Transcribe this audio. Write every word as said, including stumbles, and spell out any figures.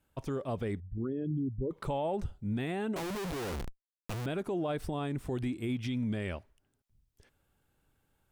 author of a brand new book called Man Overboard, a medical lifeline for the aging male.